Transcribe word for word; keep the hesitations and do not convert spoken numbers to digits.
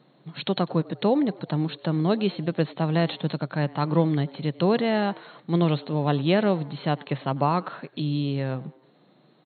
что такое питомник, потому что многие себе представляют, что это какая-то огромная территория, множество вольеров, десятки собак и